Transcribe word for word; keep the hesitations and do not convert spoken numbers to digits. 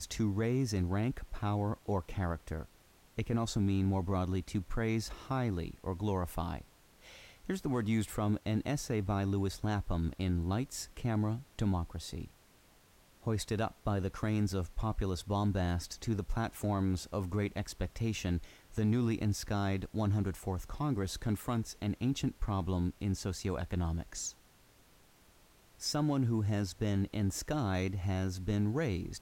to raise in rank, power, or character. It can also mean more broadly to praise highly or glorify. Here's the word used from an essay by Lewis Lapham in Lights, Camera, Democracy. Hoisted up by the cranes of populous bombast to the platforms of great expectation, the newly enskied one hundred fourth Congress confronts an ancient problem in socioeconomics. Someone who has been enskied has been raised,